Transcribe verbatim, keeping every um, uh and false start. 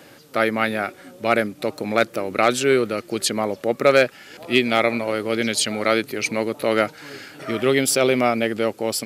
Ta imanja barem tokom leta obrađuju, da kuće malo poprave i naravno ove godine ćemo uraditi još mnogo toga i u drugim selima, negde oko